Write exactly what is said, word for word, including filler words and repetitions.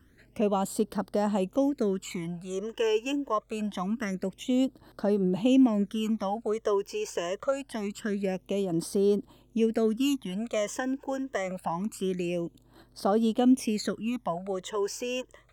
佢話涉及嘅係高度傳染嘅英國變種病毒株，佢唔希望見到會導致社區最脆弱嘅人士要到醫院嘅新冠病房治療，所以今次屬於保護措施，